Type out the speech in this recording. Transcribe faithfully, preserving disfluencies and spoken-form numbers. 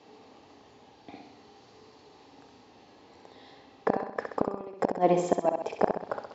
Как кролика нарисовать? Как?